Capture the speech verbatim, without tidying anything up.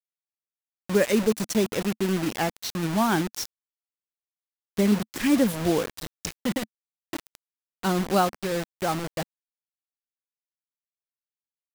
we're able to take everything we actually want, then we're kind of bored. um, well, your drama